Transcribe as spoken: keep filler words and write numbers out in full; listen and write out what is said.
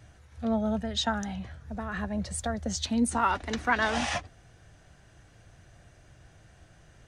I'm a little bit shy about having to start this chainsaw up in front of